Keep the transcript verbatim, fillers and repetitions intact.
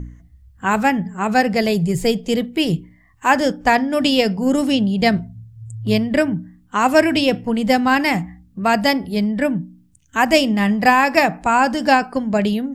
அவன் அவர்களை திசை திருப்பி அது தன்னுடைய குருவின் இடம் என்றும் அவருடைய புனிதமான வதன் என்றும் அதை நன்றாக பாதுகாக்கும்படியும்